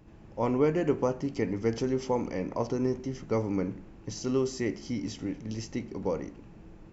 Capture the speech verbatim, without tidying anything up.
on whether the party can eventually form an alternative government Mister low said he is realistic about IT